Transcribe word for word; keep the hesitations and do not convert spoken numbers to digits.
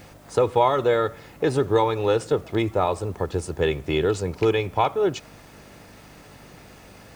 So far, there is a growing list of three thousand participating theaters, including popular